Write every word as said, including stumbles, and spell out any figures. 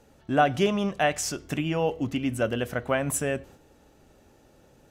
La Gaming X Trio utilizza delle frequenze